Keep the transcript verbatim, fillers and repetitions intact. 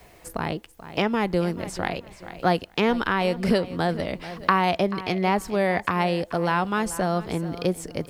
like, am I doing this right? Like, am I a good mother? I and and that's where I allow myself, and it's it,